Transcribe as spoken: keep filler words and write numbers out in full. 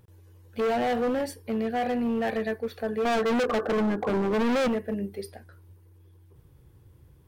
Brigada egunez, enegarren indar erakustaldia egin du Kataluniako mugimendu independentistak.